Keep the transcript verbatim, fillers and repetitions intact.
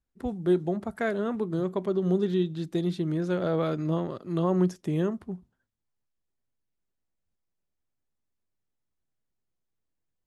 Pô, bem- bom pra caramba, ganhou a Copa do Mundo de, de tênis de mesa há- há- não, não há muito tempo.